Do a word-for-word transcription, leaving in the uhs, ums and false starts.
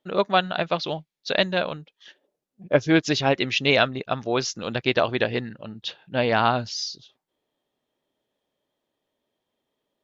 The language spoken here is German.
irgendwann einfach so zu Ende und er fühlt sich halt im Schnee am, am wohlsten und da geht er auch wieder hin. Und naja, es